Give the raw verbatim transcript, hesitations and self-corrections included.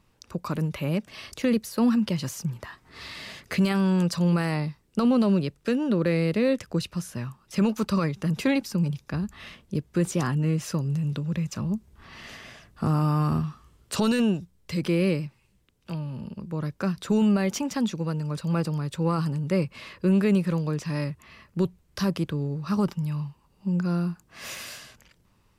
보컬은 뎁, 튤립송 함께 하셨습니다. 그냥 정말 너무너무 예쁜 노래를 듣고 싶었어요. 제목부터가 일단 튤립송이니까 예쁘지 않을 수 없는 노래죠. 아, 저는 되게 어, 뭐랄까 좋은 말 칭찬 주고받는 걸 정말 정말 좋아하는데 은근히 그런 걸 잘 못하기도 하거든요. 뭔가